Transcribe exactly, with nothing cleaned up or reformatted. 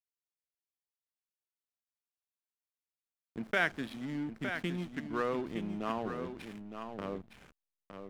In fact, as you continue to grow in knowledge of